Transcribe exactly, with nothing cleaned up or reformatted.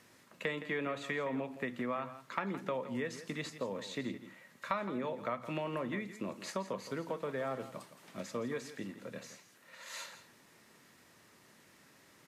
研究の主要目的は神とイエス・キリストを知り、神を学問の唯一の基礎とすることであると、そういうスピリットです。